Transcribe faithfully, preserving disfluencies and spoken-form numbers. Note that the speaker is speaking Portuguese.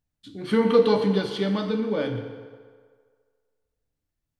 Um filme que eu estou a fim de assistir é Madame Web.